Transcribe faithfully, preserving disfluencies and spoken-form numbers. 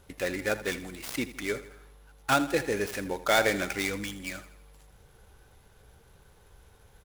vitalidad del municipio antes de desembocar en el río Miño.